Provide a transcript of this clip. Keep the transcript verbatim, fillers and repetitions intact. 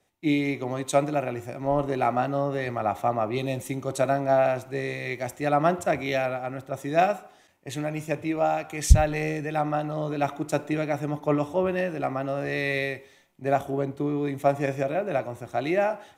Y como he dicho antes, la realizamos de la mano de Malafama. Vienen cinco charangas de Castilla-La Mancha aquí a, a nuestra ciudad. Es una iniciativa que sale de la mano de la escucha activa que hacemos con los jóvenes, de la mano de, de la Juventud de Infancia de Ciudad Real, de la Concejalía,